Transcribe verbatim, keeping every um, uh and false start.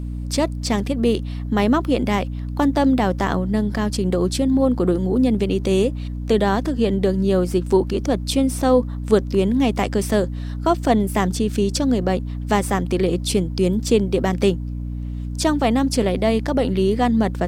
chất, trang thiết bị, máy móc hiện đại, quan tâm đào tạo nâng cao trình độ chuyên môn của đội ngũ nhân viên y tế, từ đó thực hiện được nhiều dịch vụ kỹ thuật chuyên sâu vượt tuyến ngay tại cơ sở, góp phần giảm chi phí cho người bệnh và giảm tỷ lệ chuyển tuyến trên địa bàn tỉnh. Trong vài năm trở lại đây, các bệnh lý gan mật và